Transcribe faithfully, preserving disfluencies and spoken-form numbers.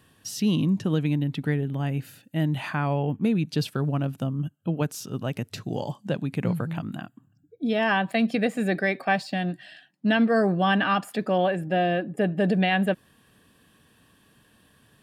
scene to living an integrated life, and how maybe just for one of them, what's like a tool that we could mm-hmm. overcome that? Yeah, thank you. This is a great question. Number one obstacle is the the, the demands of